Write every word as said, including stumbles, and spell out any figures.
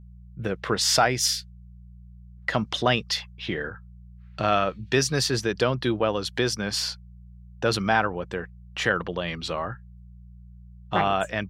the precise complaint here. Uh, businesses that don't do well as business, doesn't matter what their charitable aims are. Right. Uh, and